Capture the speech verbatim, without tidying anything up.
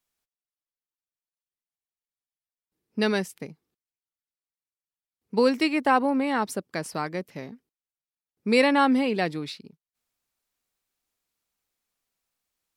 नमस्ते। बोलती किताबों में आप सबका स्वागत है। मेरा नाम है इला जोशी।